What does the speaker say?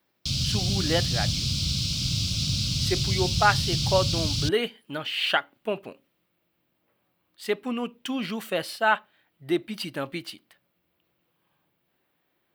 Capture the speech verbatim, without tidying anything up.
sur roulette radio. C'est pour yo passer cordon bleu dans chaque pompon. C'est pour nous toujours faire ça de petit en petit.